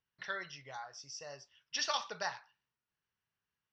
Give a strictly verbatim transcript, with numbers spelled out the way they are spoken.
encourage you guys. He says, just off the bat,